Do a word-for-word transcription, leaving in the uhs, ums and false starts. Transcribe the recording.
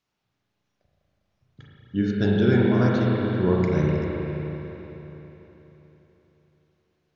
You've been doing mighty good work lately.